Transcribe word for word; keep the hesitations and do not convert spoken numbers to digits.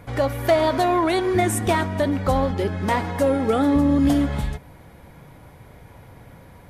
A feather in his cap and called it macaroni.